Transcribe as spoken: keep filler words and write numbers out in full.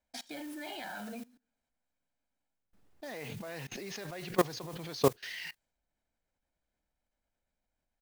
Acho que eles nem abrem. É, mas isso vai de professor para professor.